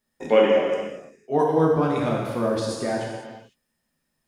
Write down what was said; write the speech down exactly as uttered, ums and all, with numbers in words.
Bunny hug. Or or bunny hug for our Saskatchewan.